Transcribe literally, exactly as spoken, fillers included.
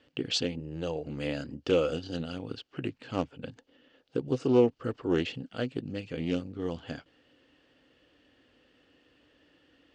Dare say no man does, and I was pretty confident that with a little preparation I could make a young girl happy.